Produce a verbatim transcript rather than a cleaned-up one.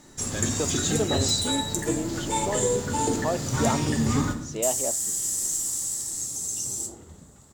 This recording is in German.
Ich profitiere meines stets übernehmlichen Freundes und heute die Anwesenden sehr herzlich.